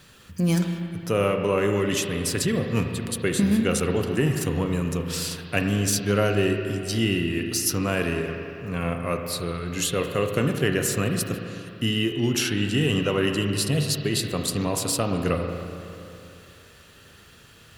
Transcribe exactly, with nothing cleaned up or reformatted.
Нет. Это была его личная инициатива, ну, типа Space mm-hmm. нифига заработал денег к тому моменту. Они собирали идеи, сценарии от режиссеров короткого метра или от сценаристов, и лучшие идеи они давали деньги снять, и Спейси там снимался сам, играл.